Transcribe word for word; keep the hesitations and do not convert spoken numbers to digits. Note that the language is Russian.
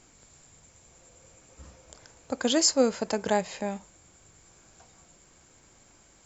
покажи свою фотографию